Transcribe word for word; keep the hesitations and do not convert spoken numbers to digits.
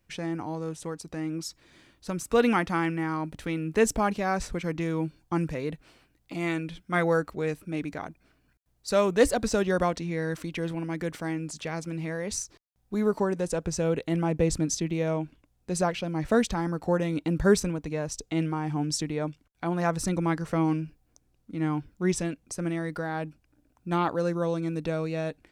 all those sorts of things. So I'm splitting my time now between this podcast, which I do unpaid, and my work with Maybe God. So this episode you're about to hear features one of my good friends, Jasmine Harris. We recorded this episode in my basement studio. This is actually my first time recording in person with the guest in my home studio. I only have a single microphone, you know, recent seminary grad, not really rolling in the dough yet.